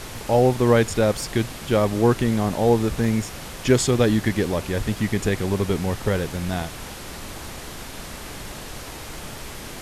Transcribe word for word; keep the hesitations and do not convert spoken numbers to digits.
all of the right steps. Good job working on all of the things just so that you could get lucky. I think you can take a little bit more credit than that.